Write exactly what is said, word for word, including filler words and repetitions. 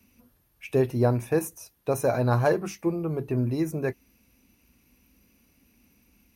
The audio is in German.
stellte Jan fest, dass er eine halbe Stunde mit dem Lesen der